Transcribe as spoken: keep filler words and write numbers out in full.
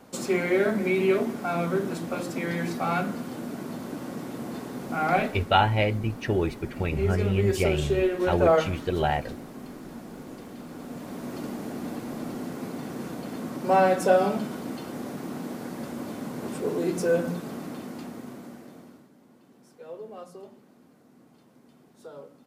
Posterior, medial, however, this posterior is fine. Alright. If I had the choice between He's Honey and Jamie, I would our... choose the latter. Myotone, which will lead to skeletal muscle. So